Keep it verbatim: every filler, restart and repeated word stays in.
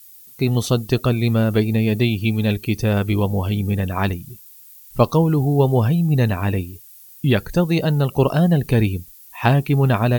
مصدقا لما بين يديه من الكتاب ومهيمنا عليه. فقوله ومهيمنا عليه يقتضي أن القرآن الكريم حاكم على